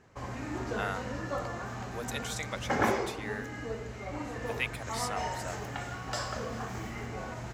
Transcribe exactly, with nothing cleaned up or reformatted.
Um, what's interesting about Chicken Frontier, I think, kind of sums up